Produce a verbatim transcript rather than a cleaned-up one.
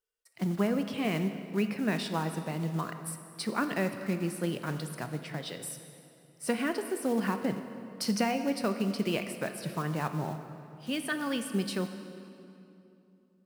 and where we can, re-commercialise abandoned mines to unearth previously undiscovered treasures. So how does this all happen? Today we're talking to the experts to find out more. Here's Annalise Mitchell.